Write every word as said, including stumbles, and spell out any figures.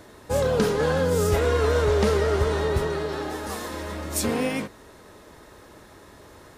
Take